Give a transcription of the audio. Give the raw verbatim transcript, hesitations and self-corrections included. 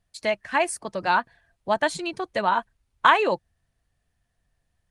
して返すことが、私にとっては愛を